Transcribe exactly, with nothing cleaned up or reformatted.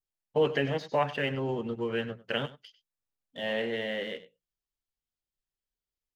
Pô, teve uns cortes aí no, no governo Trump. É,